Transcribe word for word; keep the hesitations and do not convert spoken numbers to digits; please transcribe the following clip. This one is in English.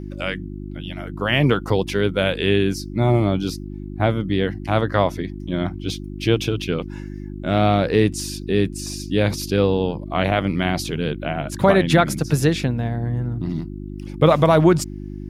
a you know grander culture that is no no no just have a beer, have a coffee, you know, just chill chill chill. Uh, it's it's yeah still I haven't mastered it. At it's quite a juxtaposition means. There, you know. Mm-hmm. But but I would